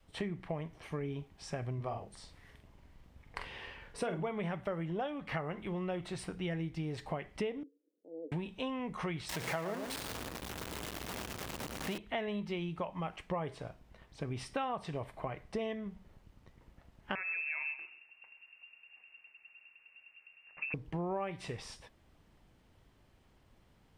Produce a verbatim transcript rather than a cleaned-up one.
two point three seven volts. So when we have very low current, you will notice that the L E D is quite dim. We increase the current, the L E D got much brighter. So we started off quite dim, and the brightest.